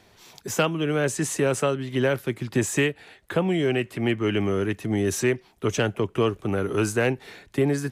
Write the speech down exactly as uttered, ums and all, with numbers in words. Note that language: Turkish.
İstanbul Üniversitesi Siyasal Bilgiler Fakültesi Kamu Yönetimi Bölümü öğretim üyesi Doçent Doktor Pınar Özden, Denizli